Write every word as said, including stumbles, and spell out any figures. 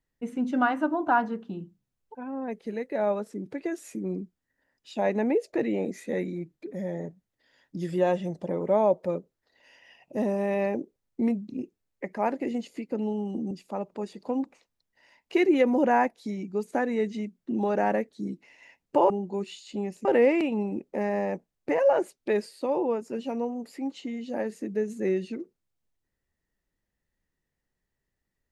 Me senti mais à vontade aqui. Ah, que legal, assim, porque assim, Chay, na minha experiência aí, é, de viagem para a Europa, é, me- é claro que a gente fica num, a gente fala, poxa, como que- queria morar aqui, gostaria de morar aqui, um gostinho assim. Porém, é, pelas pessoas, eu já não senti já esse desejo.